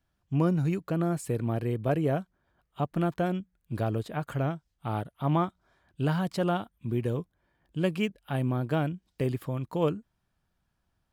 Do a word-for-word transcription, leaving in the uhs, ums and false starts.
ᱢᱟᱹᱱ ᱦᱩᱭᱩᱜ ᱠᱟᱱᱟ ᱥᱮᱨᱢᱟ ᱨᱮ ᱵᱟᱨᱭᱟ ᱟᱹᱯᱱᱟᱹᱛᱟᱱ ᱜᱟᱞᱚᱪ ᱟᱠᱷᱲᱟ ᱟᱨ ᱟᱢᱟᱜ ᱞᱟᱦᱟᱪᱟᱞᱟᱜ ᱵᱤᱰᱟᱹᱣ ᱞᱟᱹᱜᱤᱫ ᱟᱭᱢᱟ ᱜᱟᱱ ᱴᱮᱞᱤᱯᱷᱚᱱ ᱠᱚᱞ ᱾